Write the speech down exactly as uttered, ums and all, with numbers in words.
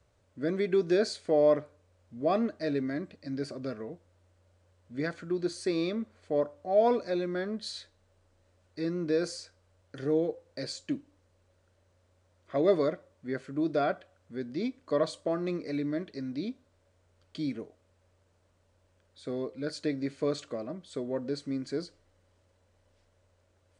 When we do this for one element in this other row, we have to do the same for all elements in this row S two. However, we have to do that with the corresponding element in the key row. So let's take the first column. So what this means is